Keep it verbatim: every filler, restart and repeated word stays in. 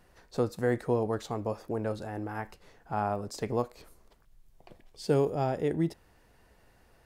So it's very cool. It works on both Windows and Mac. Uh, let's take a look. So uh, it re